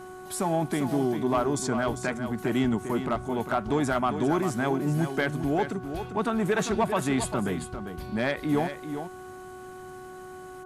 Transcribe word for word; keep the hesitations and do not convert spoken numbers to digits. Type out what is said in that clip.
opção ontem do, do Larúcia, né, o técnico interino, foi para colocar dois armadores, né, um muito perto do outro. O Antônio Oliveira chegou a fazer isso também, né, e ontem...